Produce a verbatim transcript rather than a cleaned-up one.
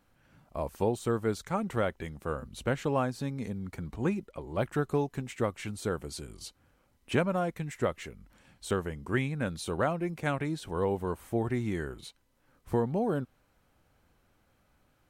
a full-service contracting firm specializing in complete electrical construction services. Gemini Construction, serving Greene and surrounding counties for over forty years. For more information,